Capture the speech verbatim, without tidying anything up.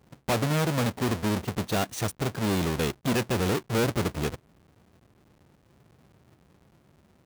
പതിനാറ് മണിക്കൂർ ദീർഘിപ്പിച്ച ശസ്ത്രക്രിയയിലൂടെ ഇരട്ടകളെ വേർപെടുത്തിയത്.